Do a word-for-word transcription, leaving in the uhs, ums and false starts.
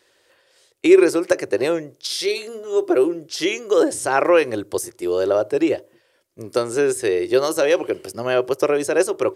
Y resulta que tenía un chingo, pero un chingo de sarro en el positivo de la batería. Entonces, eh, yo no sabía porque pues, no me había puesto a revisar eso, pero